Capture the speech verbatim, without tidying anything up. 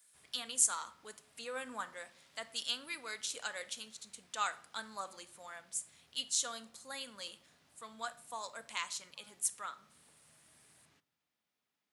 Annie saw, with fear and wonder, that the angry words she uttered changed into dark, unlovely forms, each showing plainly from what fault or passion it had sprung.